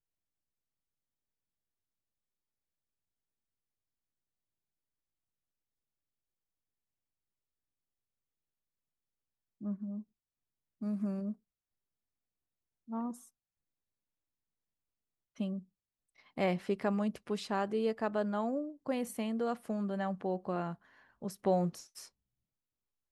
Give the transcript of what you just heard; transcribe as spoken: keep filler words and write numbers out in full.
Uhum, uhum. Nossa, sim. É, fica muito puxado e acaba não conhecendo a fundo, né, um pouco a- os pontos.